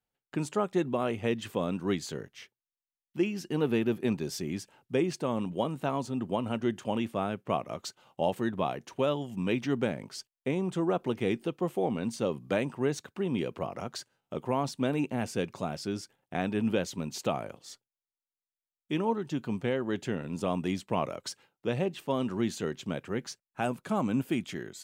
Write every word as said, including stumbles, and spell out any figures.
constructed by Hedge Fund Research. These innovative indices, based on one thousand one hundred twenty-five products offered by twelve major banks, aim to replicate the performance of bank risk premia products across many asset classes and investment styles. In order to compare returns on these products, the hedge fund research metrics have common features.